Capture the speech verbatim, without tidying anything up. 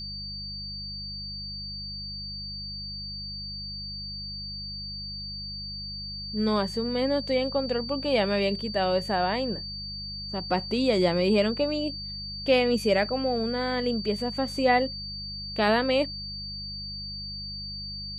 No, hace un mes no estoy en control porque ya me habían quitado esa vaina. Esa pastilla, ya me dijeron que mi, que me hiciera como una limpieza facial cada mes.